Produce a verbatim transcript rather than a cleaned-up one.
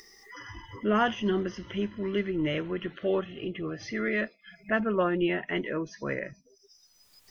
Large numbers of people living there were deported into Assyria, Babylonia, and elsewhere.